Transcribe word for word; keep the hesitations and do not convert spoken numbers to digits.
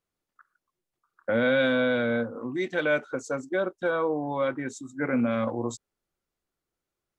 ویتلات خساسگرتا و هذه السسجرنا ورس